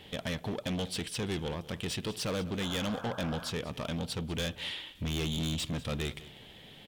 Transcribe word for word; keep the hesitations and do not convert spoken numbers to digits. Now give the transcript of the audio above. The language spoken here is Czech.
a jakou emoci chce vyvolat, tak jestli to celé bude jenom o emoci a ta emoce bude my jedí, jsme tady,